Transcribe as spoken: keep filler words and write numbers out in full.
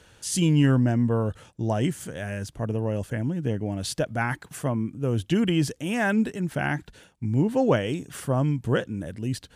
senior member life as part of the royal family. They're going to step back from those duties and, in fact, move away from Britain, at least